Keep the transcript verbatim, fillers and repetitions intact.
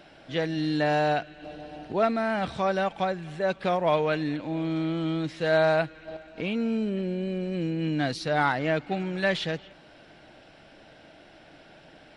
جلا وما خلق الذكر والأنثى إن سعيكم لشتى